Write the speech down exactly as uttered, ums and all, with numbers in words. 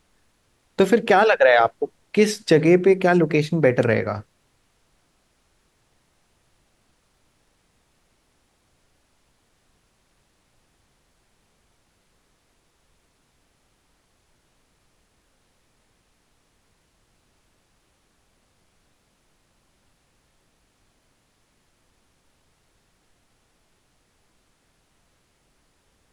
तो फिर क्या लग रहा है आपको, किस जगह पे क्या लोकेशन बेटर रहेगा?